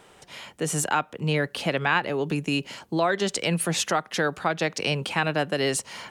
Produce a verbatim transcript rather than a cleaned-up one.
This is up near Kitimat. It will be the largest infrastructure project in Canada that is